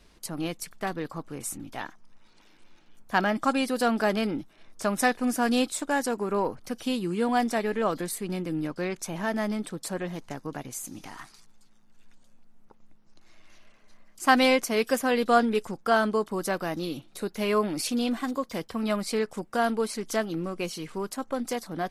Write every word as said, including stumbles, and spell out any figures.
청의 즉답을 거부했습니다. 다만 커비 조정관은 정찰 풍선이 추가적으로 특히 유용한 자료를 얻을 수 있는 능력을 제한하는 조처를 했다고 말했습니다. 삼 일 제이크 설리번 미 국가안보보좌관이 조태용 신임 한국 대통령실 국가안보실장 임무 개시 후 첫 번째 전화